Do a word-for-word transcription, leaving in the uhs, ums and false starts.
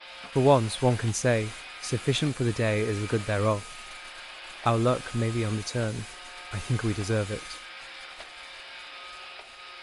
For once, one can say, sufficient for the day is the good thereof. Our luck may be on the turn. I think we deserve it.